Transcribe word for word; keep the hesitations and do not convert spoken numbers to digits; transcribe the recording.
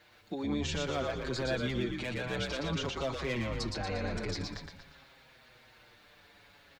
Új műsorra a legközelebb jövő kedden este, nem sokkal fél nyolc után jelentkezünk.